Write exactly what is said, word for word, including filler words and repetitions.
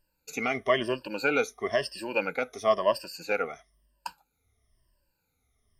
hästi mäng palju sõltuma sellest, kui hästi suudame kätte saada vastaste serve.